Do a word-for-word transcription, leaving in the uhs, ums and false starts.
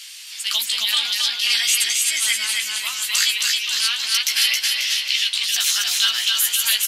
Quand on pense qu'elle est restée seize années, voire très très peu, ce qu'on s'était fait, et je trouve ça vraiment dommage.